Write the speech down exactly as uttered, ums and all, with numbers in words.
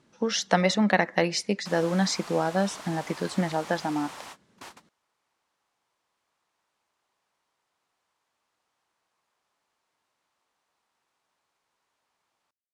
Els tipus també són característics de dunes situades en latituds més altes de Mart.